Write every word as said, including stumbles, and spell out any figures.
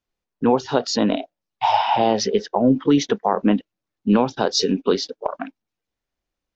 North Hudson has its own police department, North Hudson Police Department.